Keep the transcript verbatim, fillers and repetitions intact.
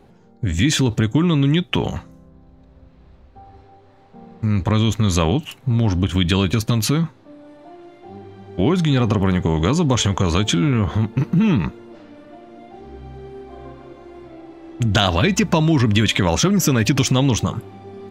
Весело, прикольно, но не то. Производственный завод. Может быть, вы делаете станции? Поезд, генератор парникового газа, башня указатель. Давайте поможем девочке-волшебнице найти то, что нам нужно.